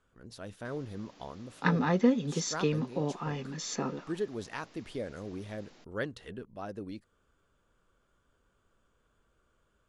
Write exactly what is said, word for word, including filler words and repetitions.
I found him on the floor. I'm either in this game or I'm a seller. Bridget was at the piano we had rented by the week.